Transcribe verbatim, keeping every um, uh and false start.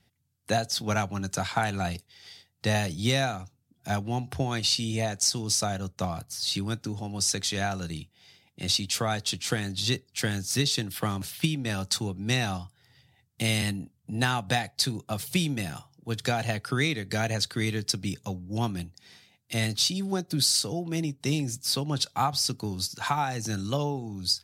that's what I wanted to highlight. That, yeah, at one point she had suicidal thoughts. She went through homosexuality and she tried to transi- transition from female to a male and now back to a female, which God had created. God has created to be a woman. And she went through so many things, so much obstacles, highs and lows.